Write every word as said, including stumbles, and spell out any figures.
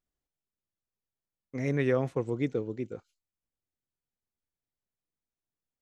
Ahí nos llevamos por poquito, poquito.